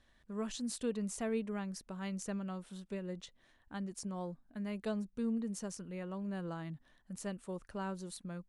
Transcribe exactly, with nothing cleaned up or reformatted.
The Russians stood in serried ranks behind Semenov's village and its knoll, and their guns boomed incessantly along their line and sent forth clouds of smoke.